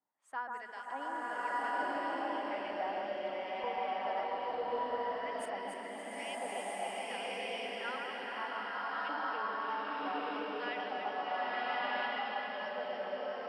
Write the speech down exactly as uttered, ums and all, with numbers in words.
ಸಾವಿರದ ಐನೂರ